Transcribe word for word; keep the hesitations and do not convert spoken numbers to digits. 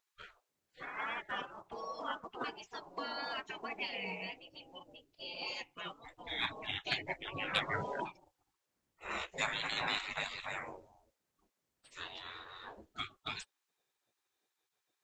Ya, kamu tuh, aku tuh lagi sebel. Coba deh dihibur dikit. Kamu tuh, kayak gini terus. Yang ini nih ide aku. Sayang,